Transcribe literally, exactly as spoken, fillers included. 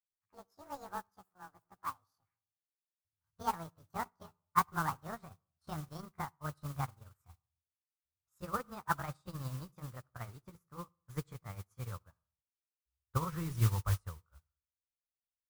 включила его в число выступающих. В первой пятерке от молодежи, чем Венька очень гордился. Сегодня обращение митинга к правительству зачитает Серега. Тоже из его поселка.